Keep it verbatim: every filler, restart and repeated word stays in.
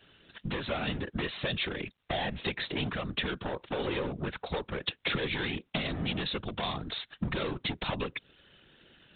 Designed this century, add fixed income to your portfolio with corporate, treasury, and municipal bonds. Go to public